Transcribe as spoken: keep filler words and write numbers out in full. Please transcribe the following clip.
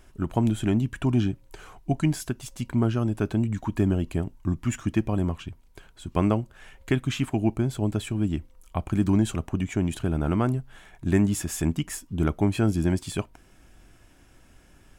Le programme de ce lundi est plutôt léger. Aucune statistique majeure n'est attendue du côté américain, le plus scruté par les marchés. Cependant, quelques chiffres européens seront à surveiller. Après les données sur la production industrielle en Allemagne, l'indice Centix de la confiance des investisseurs